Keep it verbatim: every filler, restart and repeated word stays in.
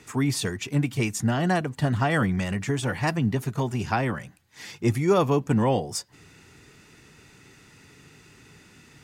Research indicates nine out of ten hiring managers are having difficulty hiring. If you have open roles,